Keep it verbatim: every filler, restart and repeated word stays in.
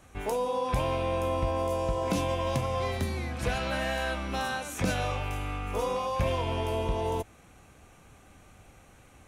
Oh, telling myself, oh.